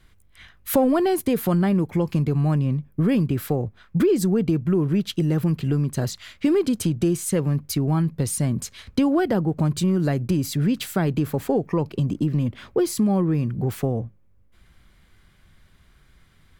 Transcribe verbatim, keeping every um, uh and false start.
For Wednesday for nine o'clock in the morning, rain dey fall. Breeze wey dey blow reach eleven kilometers. Humidity dey seventy-one percent. The weather go continue like this reach Friday for four o'clock in the evening, where small rain go fall.